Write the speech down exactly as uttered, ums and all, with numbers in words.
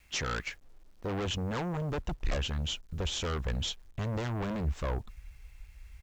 church, there was no one but the peasants, the servants, and their womenfolk.